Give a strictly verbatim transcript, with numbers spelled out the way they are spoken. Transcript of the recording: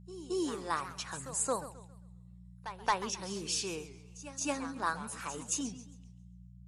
一览成诵。翻译成语是江郎才尽。